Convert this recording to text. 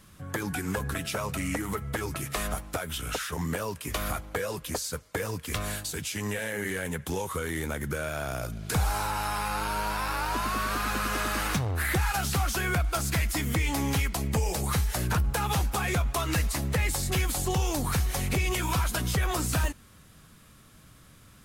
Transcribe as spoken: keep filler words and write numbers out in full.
Пилки, но кричалки и вопилки, а также шумелки, опелки, сопелки. Сочиняю я неплохо иногда, да. Хорошо живет на скейте Винни-Пух, оттого поет он эти песни вслух. И не важно, чем мы заняты.